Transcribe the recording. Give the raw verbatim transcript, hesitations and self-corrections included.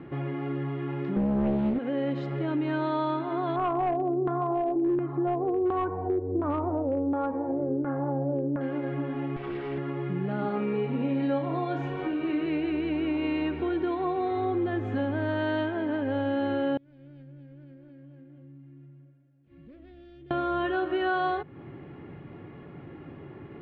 Lumea mea mijlociți mare, la milostivul Dumnezeu, dar avea